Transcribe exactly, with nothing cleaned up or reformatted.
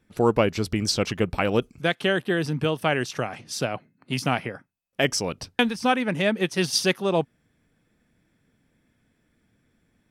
for by just being such a good pilot. That character is in Build Fighters Try, so he's not here. Excellent. And it's not even him, it's his sick little